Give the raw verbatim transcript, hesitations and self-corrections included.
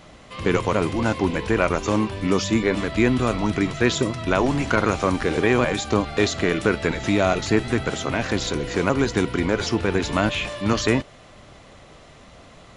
Pero por alguna puñetera razón, lo siguen metiendo al muy princeso. La única razón que le veo a esto, es que él pertenecía al set de personajes seleccionables del primer Super Smash, no sé.